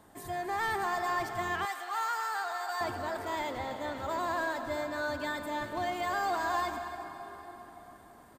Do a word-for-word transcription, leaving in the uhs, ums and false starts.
سماها الاشتعت وارك بالخيل ثمرات نوقاته ويا